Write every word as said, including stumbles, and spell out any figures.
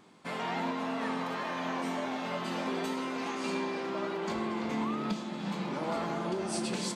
No, I was just